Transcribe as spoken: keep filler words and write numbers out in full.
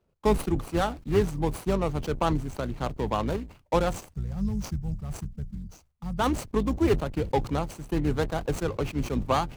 Konstrukcja jest wzmocniona zaczepami ze stali hartowanej oraz sklejaną szybą klasy P pięć. Adams produkuje takie okna w systemie W K S L osiemdziesiąt dwa